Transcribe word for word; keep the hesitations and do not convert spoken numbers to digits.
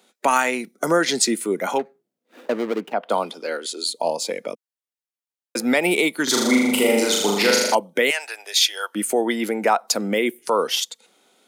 buy emergency food. I hope everybody kept on to theirs is all I'll say about that. As many acres of wheat in Kansas were just abandoned this year before we even got to May first.